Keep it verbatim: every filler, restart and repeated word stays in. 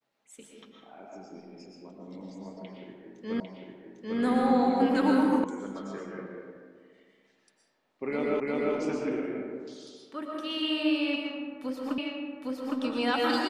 Sí. Ah, ese es, ese es bueno, a mí me gusta más el frío, N- pero, No, pero no. es demasiado frío. ¿Por qué no, por qué no te gusta el frío? Porque, pues porque, pues porque me da frío.